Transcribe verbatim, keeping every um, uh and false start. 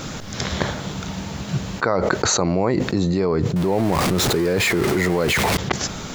как самой сделать дома настоящую жвачку